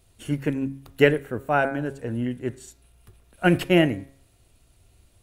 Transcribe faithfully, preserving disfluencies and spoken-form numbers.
he can get it for five minutes, and you, it's uncanny.